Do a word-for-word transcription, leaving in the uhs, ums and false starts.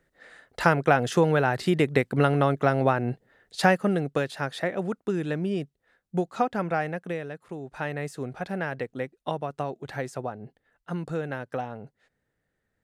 ท่ามกลางช่วงเวลาที่เด็กๆกำลังนอนกลางวันชายคนหนึ่งเปิดฉากใช้อาวุธปืนและมีดบุกเข้าทำร้ายนักเรียนและครูภายในศูนย์พัฒนาเด็กเล็กอบต.อุทัยสวรรค์อำเภอนากลาง